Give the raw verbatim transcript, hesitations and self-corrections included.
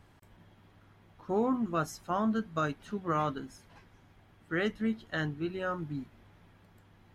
Korn was founded by two brothers, Frederick and William B.